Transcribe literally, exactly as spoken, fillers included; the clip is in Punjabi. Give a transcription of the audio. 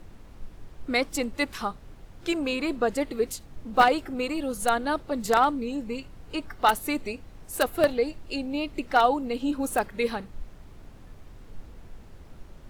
ਮੈਂ ਚਿੰਤਤ ਹਾਂ ਕਿ ਮੇਰੇ ਬਜਟ ਵਿੱਚ ਬਾਈਕ ਮੇਰੇ ਰੋਜ਼ਾਨਾ ਪੰਜਾਹ ਮੀਲ ਦੇ ਇੱਕ ਪਾਸੇ 'ਤੇ ਸਫ਼ਰ ਲਈ ਇੰਨੇ ਟਿਕਾਊ ਨਹੀਂ ਹੋ ਸਕਦੇ ਹਨ।